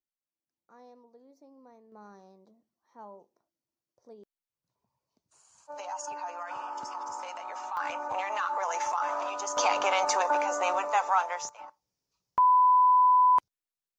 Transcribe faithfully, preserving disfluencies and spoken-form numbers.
I am losing my mind. Help. Please. They ask you how you are, you just have to say that you're fine when you're not really fine, but you just can't get into it because they would never understand.